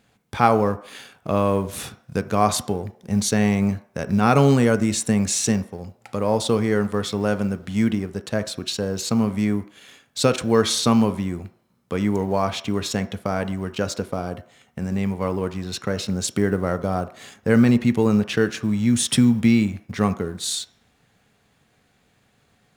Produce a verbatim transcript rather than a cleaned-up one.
power of the gospel in saying that not only are these things sinful, but also here in verse eleven, the beauty of the text, which says, some of you, such were some of you, but you were washed, you were sanctified, you were justified in the name of our Lord Jesus Christ and the Spirit of our God. There are many people in the church who used to be drunkards.